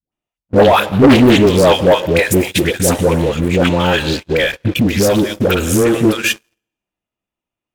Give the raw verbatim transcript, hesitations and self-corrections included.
Bem-vindos ao podcast de investigação tecnológica, episódio trezentos